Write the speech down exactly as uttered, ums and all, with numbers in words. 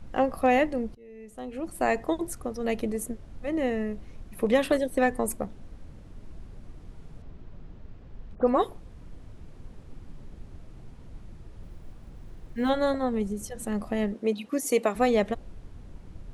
Incroyable, donc euh, cinq jours, ça compte quand on a que deux semaines. Euh, il faut bien choisir ses vacances, quoi. Comment? Non, non, non, mais c'est sûr, c'est incroyable. Mais du coup, c'est parfois, il y a plein